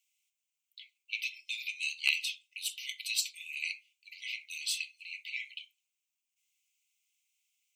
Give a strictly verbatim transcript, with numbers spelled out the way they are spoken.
He didn't know the man yet, but his practiced eye could recognize him when he appeared.